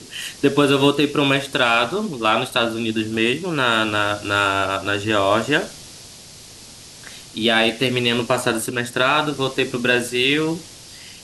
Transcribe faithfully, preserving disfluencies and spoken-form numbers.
Depois eu voltei para o mestrado, lá nos Estados Unidos mesmo, na, na, na, na Geórgia. E aí terminei no passado esse mestrado, voltei pro Brasil.